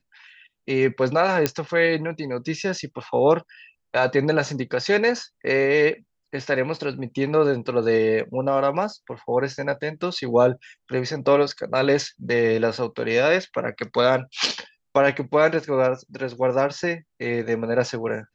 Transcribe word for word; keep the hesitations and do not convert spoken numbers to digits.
Y pues nada, esto fue Noti Noticias y por favor atienden las indicaciones. Eh, estaremos transmitiendo dentro de una hora más. Por favor estén atentos. Igual revisen todos los canales de las autoridades para que puedan, para que puedan resguardar- resguardarse eh, de manera segura.